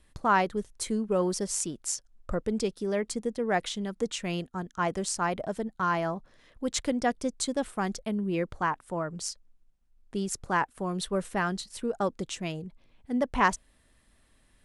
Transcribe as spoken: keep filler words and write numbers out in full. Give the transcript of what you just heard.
supplied with two rows of seats, perpendicular to the direction of the train on either side of an aisle, which conducted to the front and rear platforms. These platforms were found throughout the train, and the passengers